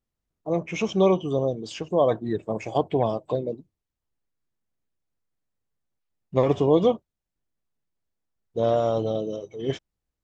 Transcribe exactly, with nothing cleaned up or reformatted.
انا كنت بشوف ناروتو زمان بس شفته على كبير فمش هحطه مع القائمه دي. ناروتو برضه. ده ده ده, ده يفرق.